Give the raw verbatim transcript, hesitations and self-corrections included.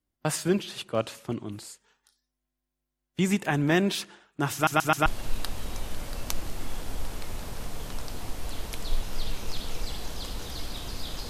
Was wünscht sich Gott von uns? Wie sieht ein Mensch nach Sa- Sa- Sa-